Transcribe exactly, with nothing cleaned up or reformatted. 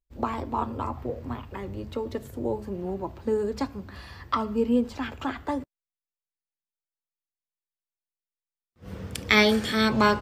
bài bọn đó bộ mạng đại vì châu chất xuông thì ngô bọc lơ chắc ao vi riêng chát chát tới anh tha bạc